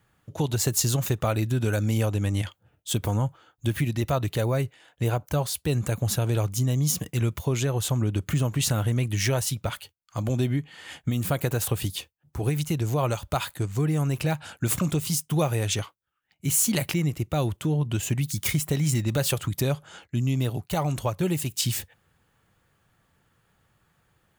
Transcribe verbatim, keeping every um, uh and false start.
au cours de cette saison fait parler d'eux de la meilleure des manières. Cependant, depuis le départ de Kawhi, les Raptors peinent à conserver leur dynamisme et le projet ressemble de plus en plus à un remake de Jurassic Park. Un bon début, mais une fin catastrophique. Pour éviter de voir leur parc voler en éclats, le front office doit réagir. Et si la clé n'était pas autour de celui qui cristallise les débats sur Twitter, le numéro quarante-trois de l'effectif,